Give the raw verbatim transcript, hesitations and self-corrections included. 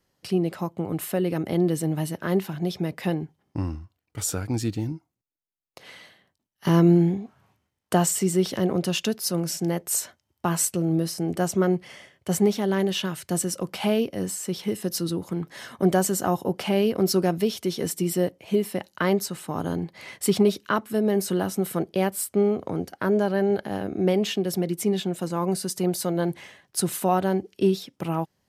Klinik hocken und völlig am Ende sind, weil sie einfach nicht mehr können. Hm. Was sagen Sie denen? Ähm, dass sie sich ein Unterstützungsnetz basteln müssen, dass man das nicht alleine schafft, dass es okay ist, sich Hilfe zu suchen und dass es auch okay und sogar wichtig ist, diese Hilfe einzufordern, sich nicht abwimmeln zu lassen von Ärzten und anderen äh, Menschen des medizinischen Versorgungssystems, sondern zu fordern, ich brauche